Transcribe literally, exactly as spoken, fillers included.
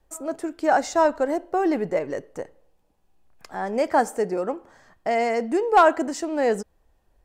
Aslında Türkiye aşağı yukarı hep böyle bir devletti. Ne kastediyorum? Dün bir arkadaşımla yazıştım.